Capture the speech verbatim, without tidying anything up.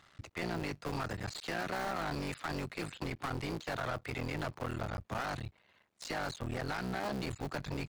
Dipena eto Madagasikara ny faneho-kevitry ny mpandinika raharam-pirenena Paul Rabary tsy azo ialana ny vokatry ny